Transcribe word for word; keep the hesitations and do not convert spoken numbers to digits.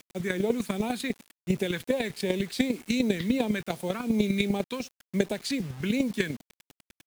Αντιαλλιώδου Θανάση, η τελευταία εξέλιξη είναι μία μεταφορά μηνύματος μεταξύ Μπλίνκεν